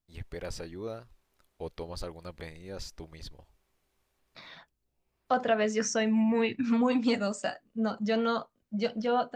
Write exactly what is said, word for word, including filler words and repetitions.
y esperas ayuda o tomas algunas medidas tú mismo. Otra vez, yo soy muy, muy miedosa. No, yo no, yo, yo